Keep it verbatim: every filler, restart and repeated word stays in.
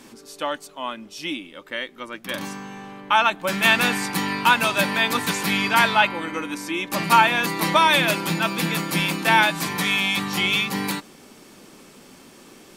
starts on G, okay? It goes like this. I like bananas, I know that mangoes are sweet. I like, we're gonna go to the C, papayas, papayas, but nothing can beat that sweet G.